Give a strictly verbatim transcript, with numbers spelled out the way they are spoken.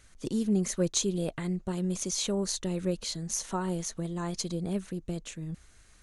The evenings were chilly, and by Missus Shaw's directions fires were lighted in every bedroom.